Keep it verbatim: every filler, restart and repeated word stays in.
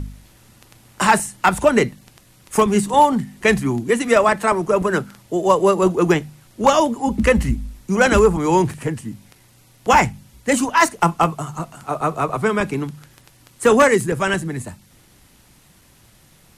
has absconded from his own country. Yes, if you are travel, well, country, you run away from your own country. Why? They should ask a friend. So where is the finance minister?